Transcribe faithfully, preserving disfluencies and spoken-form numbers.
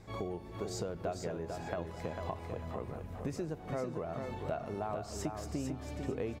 called the Sir Doug Ellis Healthcare Pathway Program. This is a program that allows sixty to eighty